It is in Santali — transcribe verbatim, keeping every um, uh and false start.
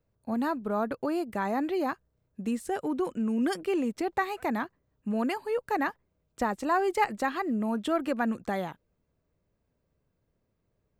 ᱚᱱᱟ ᱵᱨᱚᱰᱳᱭᱮ ᱜᱟᱭᱟᱱ ᱨᱮᱭᱟᱜ ᱫᱤᱥᱟᱹᱩᱫᱩᱜ ᱱᱩᱱᱟᱹᱜ ᱜᱮ ᱞᱤᱪᱟᱹᱲ ᱛᱟᱦᱮᱸ ᱠᱟᱱᱟ, ᱢᱚᱱᱮ ᱦᱩᱭᱩᱜ ᱠᱟᱱᱟ ᱪᱟᱪᱟᱞᱟᱣᱤᱡᱟᱜ ᱡᱟᱦᱟᱱ ᱱᱚᱡᱚᱨ ᱜᱮ ᱵᱟᱹᱱᱩᱜ ᱛᱟᱭᱟ ᱾